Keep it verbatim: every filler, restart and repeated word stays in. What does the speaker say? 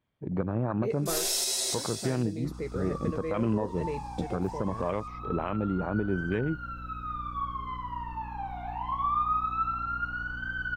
الجمعية عامة فكر فيها ان دي هي انت بتعمل نظري، انت لسه ما تعرفش العملي عامل ازاي